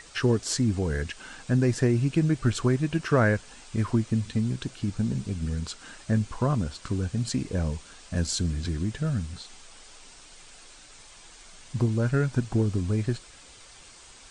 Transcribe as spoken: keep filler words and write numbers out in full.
short sea voyage, and they say he can be persuaded to try it if we continue to keep him in ignorance and promise to let him see El as soon as he returns. The letter that bore the latest